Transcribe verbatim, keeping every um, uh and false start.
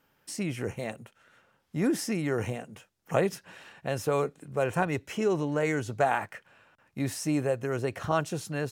sees your hand. You see your hand, right? And so by the time you peel the layers back, you see that there is a consciousness